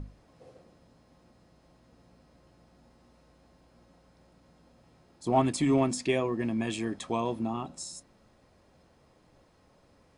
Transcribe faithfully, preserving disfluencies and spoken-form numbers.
So on the two to one scale, we're going to measure twelve knots.